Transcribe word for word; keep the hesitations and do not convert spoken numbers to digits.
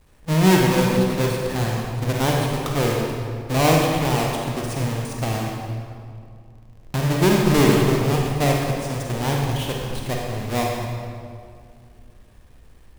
Moving over to this town, the nights were cold, large clouds could be seen in the sky, and the wind blew and not felt it since the Lancashire had struck the rock.